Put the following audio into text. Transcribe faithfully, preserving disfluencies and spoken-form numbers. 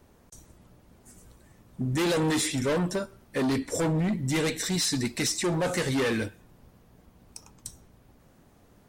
Dès l'année suivante, elle est promue directrice des questions matérielles.